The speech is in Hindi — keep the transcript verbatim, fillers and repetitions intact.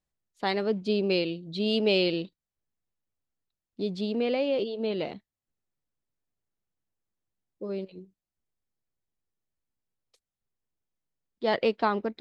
Sign up with Gmail, Gmail. ये जीमेल है या ईमेल है? कोई नहीं। यार एक काम कर,